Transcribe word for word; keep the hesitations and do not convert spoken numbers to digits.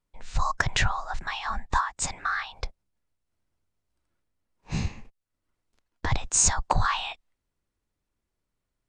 in full control of my own thoughts and mind. But it's so quiet.